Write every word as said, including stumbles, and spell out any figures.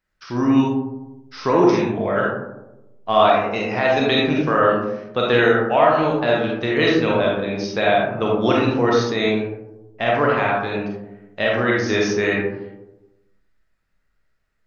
true Trojan War. Uh, it hasn't been confirmed, but there are no ev- there is no evidence that the wooden horse thing ever happened, ever existed.